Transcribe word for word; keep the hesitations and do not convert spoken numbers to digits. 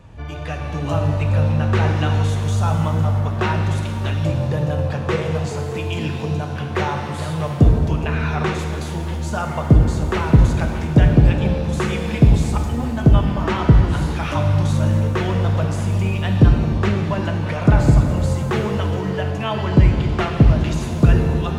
Ikaduhang di kang nakalamos ko sa mga pagkatos, italigdan ng kadenang sa tiil ko nakagapos. Ang abuto na haros magsuot sa bagong sapatos, kantidad nga imposible ko sa una nga mahapos. Ang kahapos sa luto na bansilian ng ubal, ang garas akong sigo na ulat nga walay kitang balisugal ko ang